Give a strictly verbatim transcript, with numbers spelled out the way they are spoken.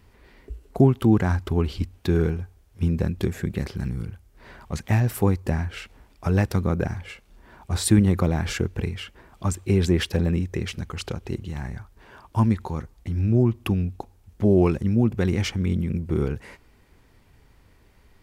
Kultúrától, hittől, mindentől függetlenül. Az elfojtás, a letagadás, a szőnyeg alá söprés, az érzéstelenítésnek a stratégiája. Amikor egy múltunkból, egy múltbeli eseményünkből